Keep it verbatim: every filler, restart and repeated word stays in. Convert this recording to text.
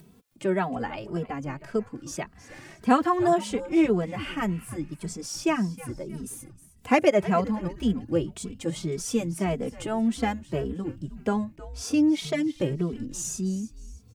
就让我来为大家科普一下。条通呢是日文的汉字，也就是巷子的意思。台北的条通的地理位置就是现在的中山北路以东，新生北路以西。